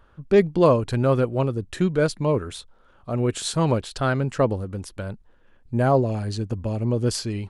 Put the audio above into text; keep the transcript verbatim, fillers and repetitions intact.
A big blow to know that one of the two best motors, on which so much time and trouble have been spent, now lies at the bottom of the sea.